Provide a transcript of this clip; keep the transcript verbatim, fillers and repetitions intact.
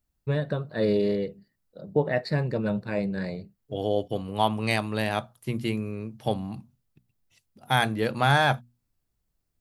แม้กำไอพวกแอคชั่นกำลังภายในโอ้โหผมงอมแงมเลยครับจริงๆผมอ่านเยอะมาก